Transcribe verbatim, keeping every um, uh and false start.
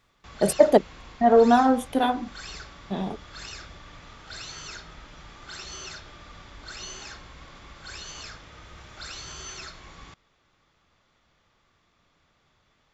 Aspetta, c'era un'altra. Eh,